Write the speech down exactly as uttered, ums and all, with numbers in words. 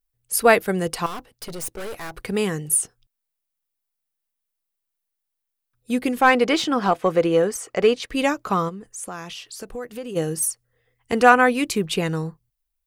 Swipe from the top to display app commands. You can find additional helpful videos at h p dot com slash support videos and on our YouTube channel.